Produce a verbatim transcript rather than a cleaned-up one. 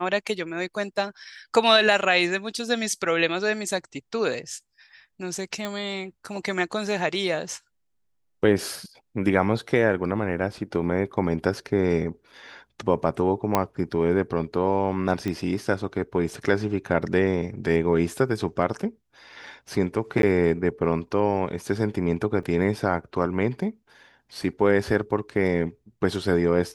ahora que yo me doy cuenta como de la raíz de muchos de mis problemas o de mis actitudes. No sé qué me, como que me aconsejarías. Pues digamos que de alguna manera si tú me comentas que tu papá tuvo como actitudes de pronto narcisistas o que pudiste clasificar de, de egoístas de su parte, siento que de pronto este sentimiento que tienes actualmente sí puede ser porque pues sucedió